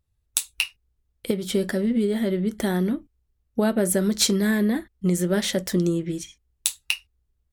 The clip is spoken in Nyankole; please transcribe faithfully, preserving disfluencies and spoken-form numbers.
Ebicweka bibiri ahari bitaano waabazamu kinaana niziba ashatu n'ibiri.